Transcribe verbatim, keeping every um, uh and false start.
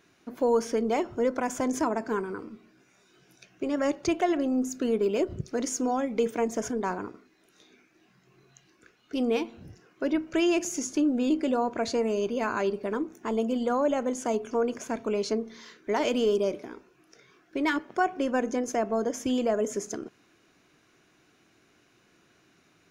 ഫോഴ്സിൻ്റെ ഒരു പ്രസൻസ് അവിടെ കാണണം. പിന്നെ വെർട്ടിക്കൽ വിൻഡ് സ്പീഡിൽ ഒരു സ്മോൾ ഡിഫറൻസസ് ഉണ്ടാകണം. പിന്നെ ഒരു pre existing week low pressure area ആയിരിക്കണം, അല്ലെങ്കിൽ ലോ ലെവൽ സൈക്ലോണിക് സർക്കുലേഷൻ ഉള്ള ഒരു ഏരിയ ആയിരിക്കണം. പിന്നെ upper ഡിവർജൻസ് above the sea level system.